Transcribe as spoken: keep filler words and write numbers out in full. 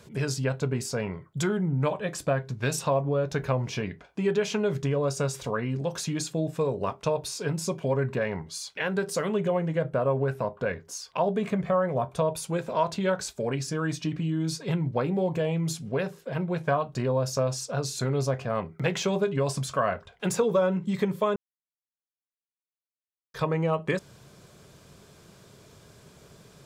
is yet to be seen. Do not expect this hardware to come cheap. The addition of D L S S three looks useful for laptops in supported games, and it's only going to get better with updates. I'll be comparing laptops with R T X forty series G P Us in way more games with and without D L S S as soon as I can. Make sure that you're subscribed. Until then, you can find coming out this